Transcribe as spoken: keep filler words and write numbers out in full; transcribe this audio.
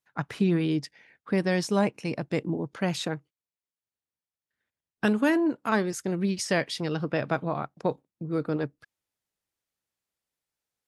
a period where there is likely a bit more pressure. And when I was kind of researching a little bit about what, what we were going to